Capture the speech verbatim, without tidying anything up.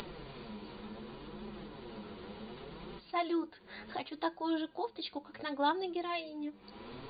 Салют, хочу такую же кофточку, как на главной героине.